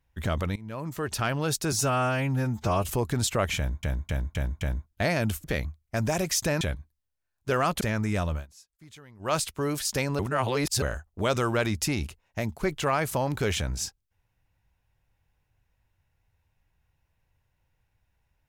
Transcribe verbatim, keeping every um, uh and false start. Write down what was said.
company known for timeless design and thoughtful construction, and fitting, and that extension. They're out to stand the elements, featuring rust-proof stainless wear, weather-ready teak, and quick-dry foam cushions.